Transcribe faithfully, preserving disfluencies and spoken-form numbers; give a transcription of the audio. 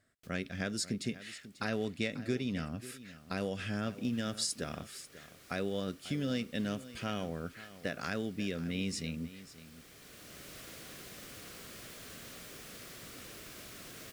right? I have this continue. I will get good enough. I will have enough stuff. I will accumulate enough power that I will be amazing.